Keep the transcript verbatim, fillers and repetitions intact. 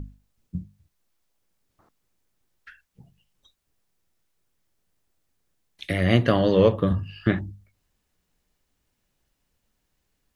É, então, ô louco.